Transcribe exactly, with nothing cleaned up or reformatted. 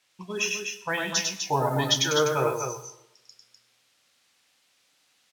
English, French, or a mixture of both.